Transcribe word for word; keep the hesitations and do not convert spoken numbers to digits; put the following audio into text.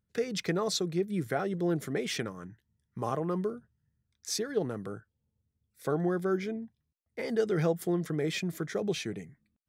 The page can also give you valuable information on model number, serial number, firmware version, and other helpful information for troubleshooting.